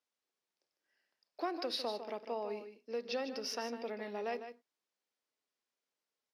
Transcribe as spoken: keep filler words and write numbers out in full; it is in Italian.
Quanto sopra, poi, leggendo sempre nella lettera